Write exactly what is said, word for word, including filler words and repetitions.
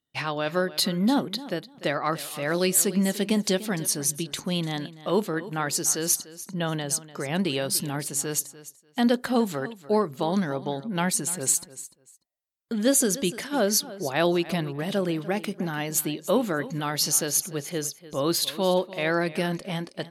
However, to note that there are fairly significant differences between an overt narcissist, known as grandiose narcissist, and a covert or vulnerable narcissist. This is because, while we can readily recognize the overt narcissist with his boastful, arrogant, and